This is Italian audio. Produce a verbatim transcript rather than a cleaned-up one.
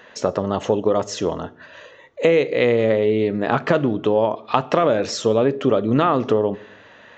è stata una folgorazione. È, è, è accaduto attraverso la lettura di un altro romanzo